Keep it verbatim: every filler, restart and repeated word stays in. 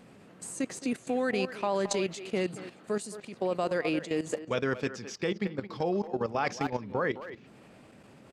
sixty forty college-age kids versus people of other ages. Whether if it's escaping the cold or relaxing on break.